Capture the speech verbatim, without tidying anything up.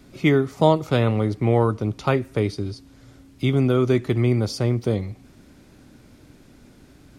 Here, font families more than typefaces, even though they could mean the same thing.